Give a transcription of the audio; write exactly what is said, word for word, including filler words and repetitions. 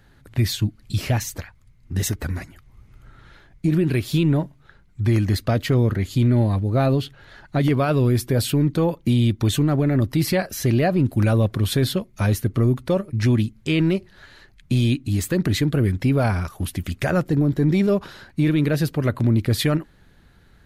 de su hijastra de ese tamaño. Irving Regino, del despacho Regino Abogados, ha llevado este asunto y pues una buena noticia, se le ha vinculado a proceso a este productor, Yuri N., y, y está en prisión preventiva justificada, tengo entendido. Irving, gracias por la comunicación.